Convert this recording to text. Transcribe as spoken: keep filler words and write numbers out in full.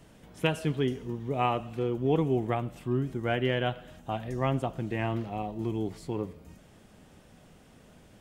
So that's simply uh, the water will run through the radiator. Uh, it runs up and down uh, little sort of